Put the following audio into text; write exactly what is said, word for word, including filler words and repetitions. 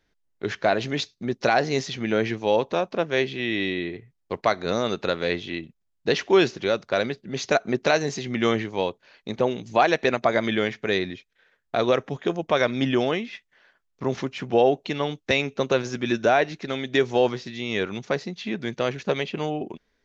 Os caras me, me trazem esses milhões de volta através de propaganda, através de das coisas, tá ligado? O cara me, me, tra- me trazem esses milhões de volta. Então vale a pena pagar milhões pra eles. Agora, por que eu vou pagar milhões pra um futebol que não tem tanta visibilidade, que não me devolve esse dinheiro? Não faz sentido. Então é justamente no,